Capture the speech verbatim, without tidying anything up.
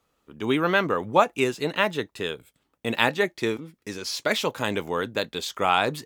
Do we remember? What is an adjective? An adjective is a special kind of word that describes